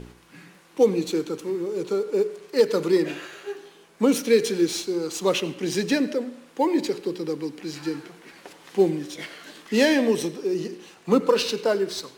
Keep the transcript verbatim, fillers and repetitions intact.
Помните этот, это, это время. Мы встретились с вашим президентом. Помните, кто тогда был президентом? Помните. Я ему, мы просчитали все.